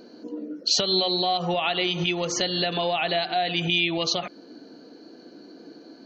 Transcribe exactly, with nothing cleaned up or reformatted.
صلى الله عليه وسلم وعلى آله وصحبه